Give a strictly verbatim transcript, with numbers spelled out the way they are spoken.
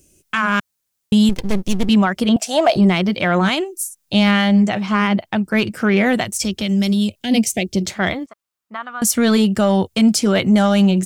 I lead the B two B marketing team at United Airlines, and I've had a great career that's taken many unexpected turns. None of us really go into it knowing exactly